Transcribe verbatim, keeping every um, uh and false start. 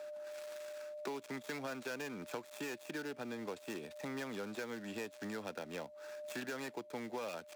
또 중증 환자는 적시에 치료를 받는 것이 생명 연장을 위해 중요하다며 질병의 고통과